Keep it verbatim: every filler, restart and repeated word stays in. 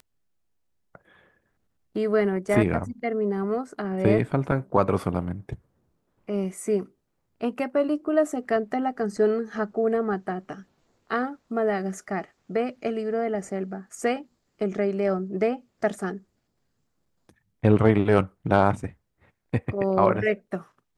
Y bueno, ya Siga. casi terminamos. A Sí, ver, faltan cuatro solamente. eh, sí. ¿En qué película se canta la canción Hakuna Matata? A. Madagascar. B. El libro de la selva. C. El Rey León. D. Tarzán. El Rey León, la hace. Ahora sí. Correcto.